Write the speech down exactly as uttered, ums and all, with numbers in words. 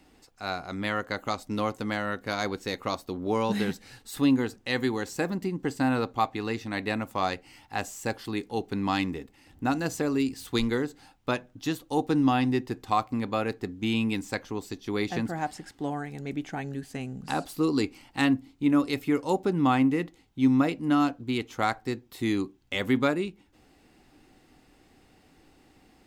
uh, America, across North America, I would say across the world. There's swingers everywhere. seventeen percent of the population identify as sexually open-minded. Not necessarily swingers, but just open-minded to talking about it, to being in sexual situations. And perhaps exploring and maybe trying new things. Absolutely. And, you know, if you're open-minded, you might not be attracted to everybody,